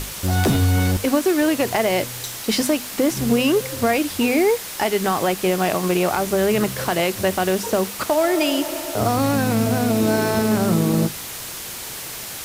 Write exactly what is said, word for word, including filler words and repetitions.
It was a really good edit. It's just like this wink right here. I did not like it in my own video. I was literally gonna cut it because I thought it was so corny. Oh.